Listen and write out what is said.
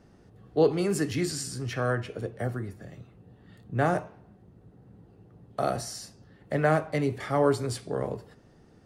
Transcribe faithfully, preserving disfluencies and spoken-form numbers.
Well, it means that Jesus is in charge of everything, not us and not any powers in this world.